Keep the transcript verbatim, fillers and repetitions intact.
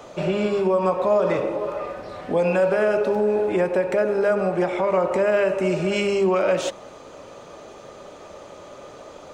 ومقاله، والنبات يتكلم بحركاته وأشكاله